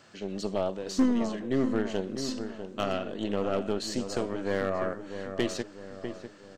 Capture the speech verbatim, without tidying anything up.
versions of all this. Mm. These are new versions. Uh, you know, those seats over there are basic. basic